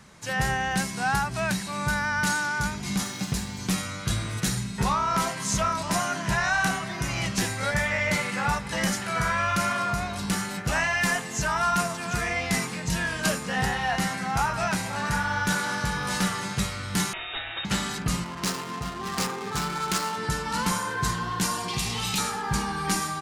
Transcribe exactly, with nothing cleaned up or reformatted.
Death of a clown. Won't someone help me to break up this ground? Let's all drink to the death of a clown.